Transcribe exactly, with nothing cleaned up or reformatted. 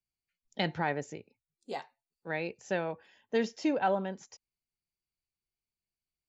and privacy. Yeah. Right. So there's two elements